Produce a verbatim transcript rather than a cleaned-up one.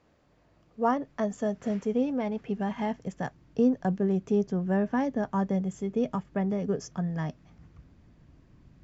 One uncertainty many people have is the inability to verify the authenticity of branded goods online